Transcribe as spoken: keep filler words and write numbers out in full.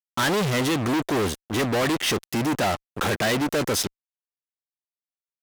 आनी हे जे ग्लुकोज जे बॉडीक शक्ती दिता, घटाय दिता तसले